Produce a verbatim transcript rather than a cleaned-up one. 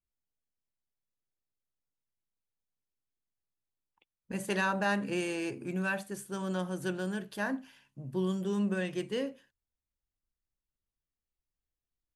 Mesela ben e, üniversite sınavına hazırlanırken bulunduğum bölgede